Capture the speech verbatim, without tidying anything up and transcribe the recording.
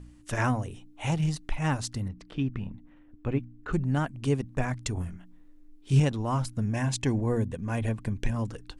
Valley had his past in its keeping, but it could not give it back to him. He had lost the master word that might have compelled it.